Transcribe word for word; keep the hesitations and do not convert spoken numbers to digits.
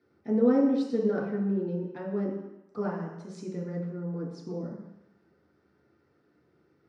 And though I understood not her meaning, I went glad to see the Red Room once more.